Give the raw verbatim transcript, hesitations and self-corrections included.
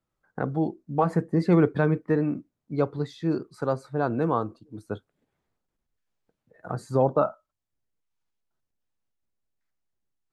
Ha, bu bahsettiğin şey böyle piramitlerin yapılışı sırası falan değil mi Antik Mısır? Ya siz orada